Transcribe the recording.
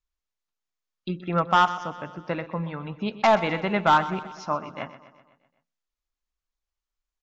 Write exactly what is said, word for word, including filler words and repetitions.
Il primo passo per tutte le community è avere delle basi solide.